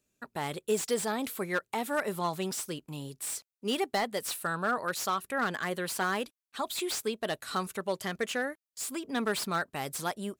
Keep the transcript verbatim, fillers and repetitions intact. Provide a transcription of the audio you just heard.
bed is designed for your ever-evolving sleep needs. Need a bed that's firmer or softer on either side? Helps you sleep at a comfortable temperature? Sleep Number smart beds let you